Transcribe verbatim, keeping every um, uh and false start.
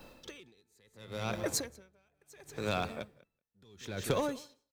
stehen, et cetera, et cetera, et cetera. Durchschlag für euch.